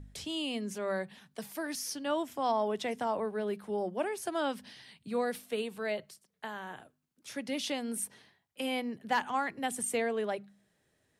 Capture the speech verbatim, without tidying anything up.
teens or the first snowfall, which I thought were really cool. What are some of your favorite uh, traditions in that aren't necessarily like